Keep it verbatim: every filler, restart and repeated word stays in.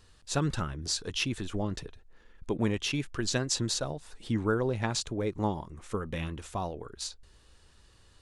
Sometimes a chief is wanted, but when a chief presents himself, he rarely has to wait long for a band of followers.